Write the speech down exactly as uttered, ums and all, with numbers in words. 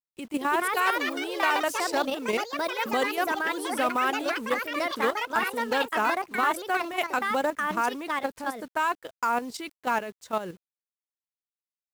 इतिहासकार मुनी लालक शब्द में मरियम उज जमानीक व्यक्तित्व आ सुंदरता वास्तव में अकबरक धार्मिक तटस्थताक आंशिक कारक छल।